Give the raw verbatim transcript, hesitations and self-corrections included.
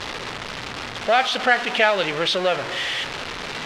Watch the practicality, verse eleven.